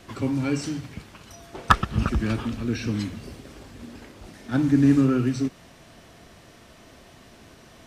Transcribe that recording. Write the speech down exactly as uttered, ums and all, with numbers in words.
willkommen heißen. Ich denke, wir hatten alle schon angenehmere Resultate.